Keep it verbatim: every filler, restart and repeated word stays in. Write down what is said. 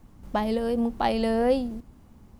ไปเลยมึงไปเลย